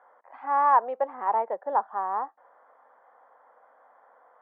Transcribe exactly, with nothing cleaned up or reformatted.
ค่ะมีปัญหาอะไรเกิดขึ้นเหรอคะ